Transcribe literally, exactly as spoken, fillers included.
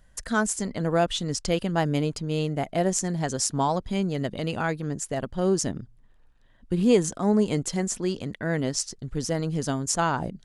This constant interruption is taken by many to mean that Edison has a small opinion of any arguments that oppose him, but he is only intensely in earnest in presenting his own side.